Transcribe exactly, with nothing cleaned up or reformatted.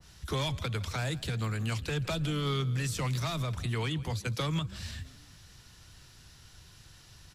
Corps près de Praec, dans le Niortais. Pas de blessure grave a priori pour cet homme.